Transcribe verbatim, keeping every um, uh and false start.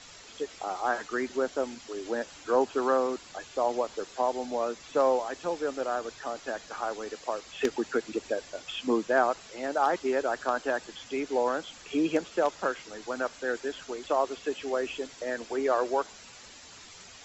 Uh, I agreed with them. We went, drove the road. I saw what their problem was. So I told them that I would contact the highway department, see if we couldn't get that uh, smoothed out. And I did. I contacted Steve Lawrence. He himself personally went up there this week, saw the situation, and we are working